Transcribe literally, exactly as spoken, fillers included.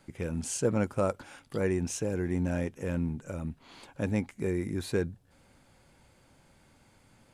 Weekends, seven o'clock Friday and Saturday night. And um, I think uh, you said